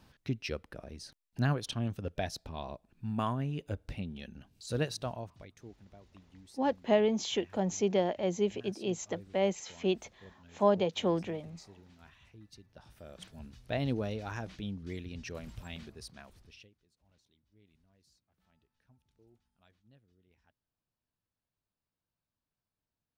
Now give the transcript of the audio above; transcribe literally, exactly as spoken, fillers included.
Good job, guys. Now it's time for the best part, my opinion. So let's start off by talking about the use. What parents should consider as if it is the best fit for their children. I hated the first one. But anyway, I have been really enjoying playing with this mouse. The shape is honestly really nice. I find it comfortable, and I've never really had